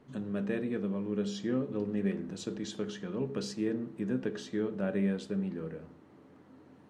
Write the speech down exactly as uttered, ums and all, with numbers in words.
en matèria de valoració del nivell de satisfacció del pacient i detecció d'àrees de millora.